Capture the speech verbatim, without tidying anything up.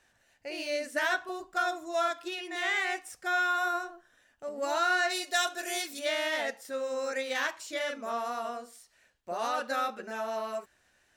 I zapukał okienecko, oj, dobry wieczór, jak się mos, podobno